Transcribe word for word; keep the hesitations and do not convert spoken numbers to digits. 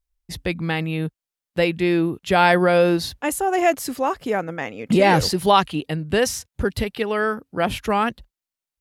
big menu. They do gyros. I saw they had souvlaki on the menu, too. Yeah, souvlaki. And this particular restaurant,